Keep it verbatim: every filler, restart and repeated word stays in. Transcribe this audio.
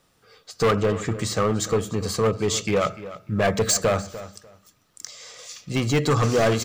सतवंजा fifty seven इसका उसने तस्वर पेश किया मैट्रिक्स का। जी ये तो हमने आज